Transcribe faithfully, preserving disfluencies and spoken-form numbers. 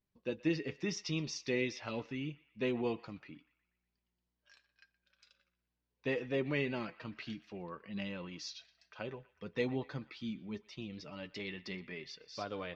that this if this team stays healthy, they will compete. They they may not compete for an A L East title, but they will compete with teams on a day-to-day basis. By the way,